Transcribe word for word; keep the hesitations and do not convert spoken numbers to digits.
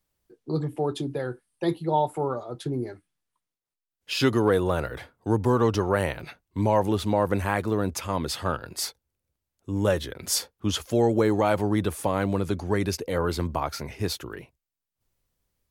looking forward to it there. Thank you all for uh, tuning in. Sugar Ray Leonard, Roberto Duran, Marvelous Marvin Hagler, and Thomas Hearns. Legends, whose four-way rivalry defined one of the greatest eras in boxing history.